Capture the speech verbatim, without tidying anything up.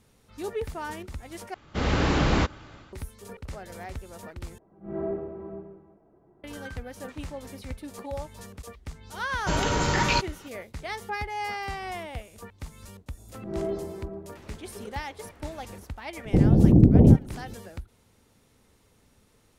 You'll be fine. I just got. Whatever, I give up on you. Like the rest of the people because you're too cool. Oh, who's here? Dance party! Did you see that? I just pulled like a Spider-Man. I was like running on the side of the